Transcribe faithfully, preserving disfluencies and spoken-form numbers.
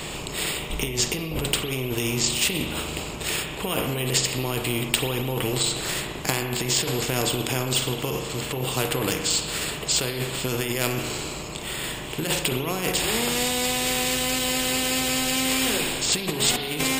is in between these cheap, quite realistic in my view, toy models and the several thousand pounds for, for hydraulics. So for the um, left and right, single speed,